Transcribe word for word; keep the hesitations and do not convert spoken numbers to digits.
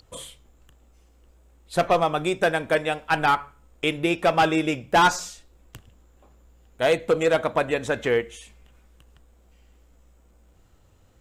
sa pamamagitan ng kanyang anak, hindi ka maliligtas. Kahit tumira ka pa diyan sa church,